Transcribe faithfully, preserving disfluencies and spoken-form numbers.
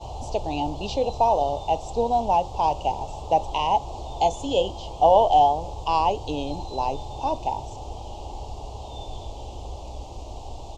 Instagram, be sure to follow at School and Life Podcast. That's at S C H O O L I N Life Podcast.